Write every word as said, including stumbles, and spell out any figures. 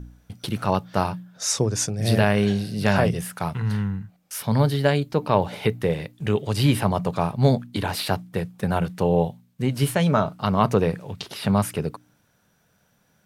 切り替わった時代じゃないですか。そうですね。はい、うん、その時代とかを経てるおじい様とかもいらっしゃってってなると、で実際今あの後でお聞きしますけど、